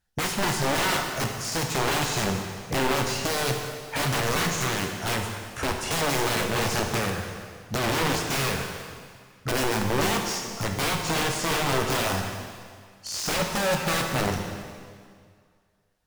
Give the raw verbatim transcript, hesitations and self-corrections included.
This was not a situation in which he had the luxury of pretending that it wasn't there. The Lord was there. But in the midst of that Jerusalem of God, something happened